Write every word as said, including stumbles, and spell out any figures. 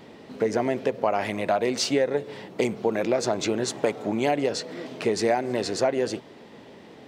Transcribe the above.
precisamente para generar el cierre e imponer las sanciones pecuniarias que sean necesarias.